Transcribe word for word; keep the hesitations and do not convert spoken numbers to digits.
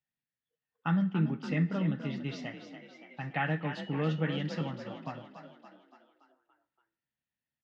Ha mantingut sempre el mateix disseny, encara que els colors varien segons la font.